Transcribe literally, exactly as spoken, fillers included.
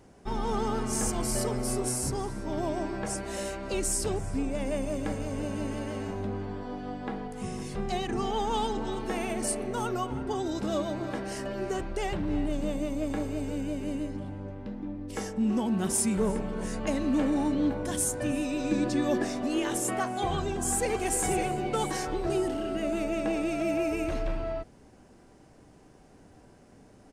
Son sus ojos y su piel. Herodes no lo pudo detener. No nació en un castillo y hasta hoy sigue siendo mi rey.